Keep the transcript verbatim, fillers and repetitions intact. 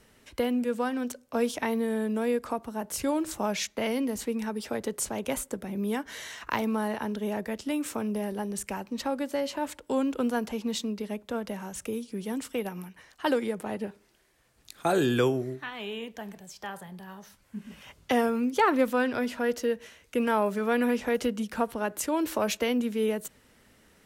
Denn wir wollen uns euch eine neue Kooperation vorstellen. Deswegen habe ich heute zwei Gäste bei mir. Einmal Andrea Göttling von der Landesgartenschaugesellschaft und unseren technischen Direktor der H S G, Julian Fredermann. Hallo ihr beide. Hallo. Hi, danke, dass ich da sein darf. Ähm, ja, wir wollen euch heute, genau, wir wollen euch heute die Kooperation vorstellen, die wir jetzt